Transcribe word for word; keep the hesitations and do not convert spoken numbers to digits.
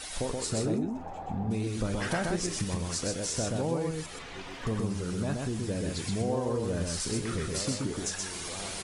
Pork salut, made by Trappist monks at Savoy, from their method that is more or less a trade secret.